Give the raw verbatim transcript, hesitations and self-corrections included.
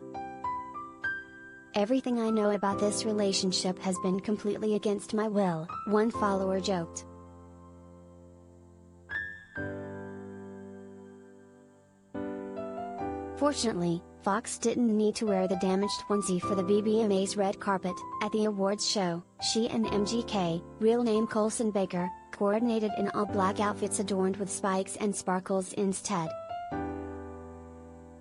Everything I know about this relationship has been completely against my will, one follower joked. Fortunately, Fox didn't need to wear the damaged onesie for the B B M A's red carpet. At the awards show, she and M G K, real name Colson Baker, coordinated in all black outfits adorned with spikes and sparkles instead.